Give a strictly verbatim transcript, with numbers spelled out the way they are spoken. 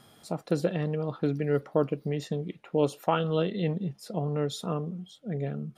After the animal has been reported missing, it was finally in its owner's arms again.